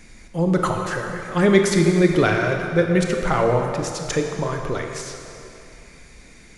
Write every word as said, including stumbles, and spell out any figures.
On the contrary, I am exceedingly glad that Mister Powart is to take my place.